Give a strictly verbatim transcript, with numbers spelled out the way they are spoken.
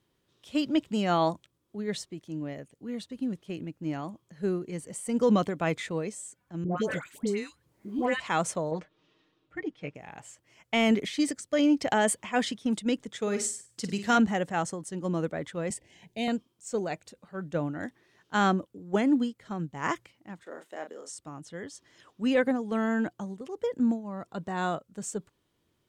Kate McNeil, we are speaking with. We are speaking with Kate McNeil, who is a single mother by choice, a mother of two, with household, pretty kick-ass. And she's explaining to us how she came to make the choice to become head of household, single mother by choice, and select her donor. Um, when we come back after our fabulous sponsors, we are going to learn a little bit more about the support